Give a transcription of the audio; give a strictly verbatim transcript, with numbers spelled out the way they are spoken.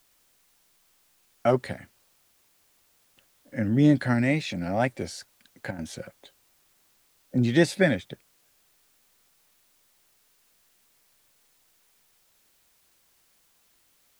Okay. And reincarnation, I like this concept. And you just finished it.